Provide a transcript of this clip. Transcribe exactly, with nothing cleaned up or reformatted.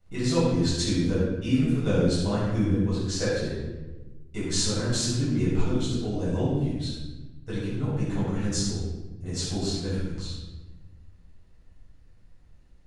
It is obvious too that, even for those by whom it was accepted, it was so absolutely opposed to all their old views that it could not be comprehensible in its full significance.